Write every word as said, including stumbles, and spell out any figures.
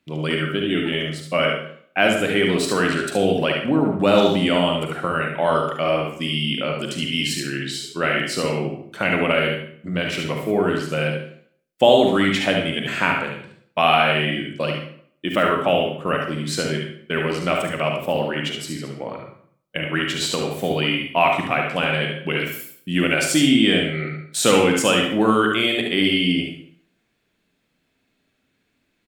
the later video games, but as the Halo stories are told, like, we're well beyond the current arc of the of the T V series, right? So kind of what I mentioned before is that Fall of Reach hadn't even happened by, like, if I recall correctly, you said it, there was nothing about the Fall of Reach in season one. And Reach is still a fully occupied planet with U N S C, and so it's like we're in a